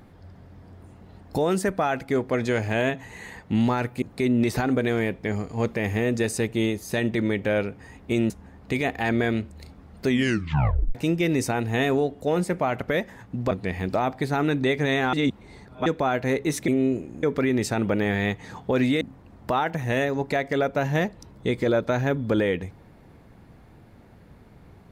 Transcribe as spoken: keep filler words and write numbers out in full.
कौन से पार्ट के ऊपर जो है मार्किंग के निशान बने हुए होते हैं, जैसे कि सेंटीमीटर, इंच, ठीक है, एम एम। तो ये मार्किंग के निशान हैं वो कौन से पार्ट पे बनते हैं। तो आपके सामने देख रहे हैं आप, ये जो पार्ट है इसके ऊपर ये निशान बने हुए हैं, और ये पार्ट है वो क्या कहलाता है, ये कहलाता है ब्लेड।